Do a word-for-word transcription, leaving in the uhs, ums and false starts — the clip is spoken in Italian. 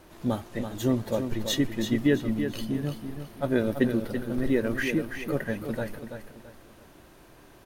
Mappe, giunto al principio di via Domenichino, aveva veduto la cameriera uscire correndo dal caffè.